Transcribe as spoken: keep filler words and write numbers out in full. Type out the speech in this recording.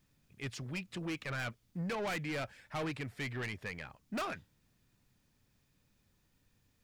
It's week to week, and I have no idea how we can figure anything out. None.